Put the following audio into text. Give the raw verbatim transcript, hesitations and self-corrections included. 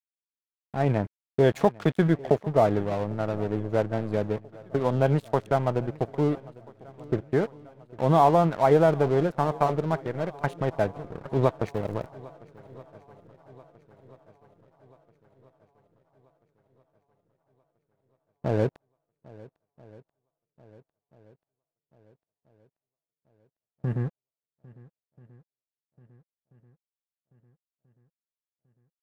Aynen. Böyle çok kötü bir koku galiba onlara, böyle biberden ziyade. Onların hiç hoşlanmadığı bir koku sürtüyor. Onu alan ayılar da böyle sana saldırmak yerine kaçmayı tercih ediyorlar. Uzaklaşıyorlar böyle. Evet. Evet. Evet. Evet. Evet. Evet. Evet. Evet. Hı hı. Hı hı. Hı hı. Hı hı. Hı hı. Hı hı. Hı hı.